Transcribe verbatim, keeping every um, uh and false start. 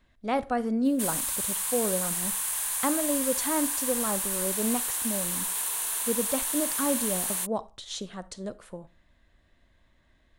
Led by the new light that had fallen on her, Emily returned to the library the next morning with a definite idea of what she had to look for.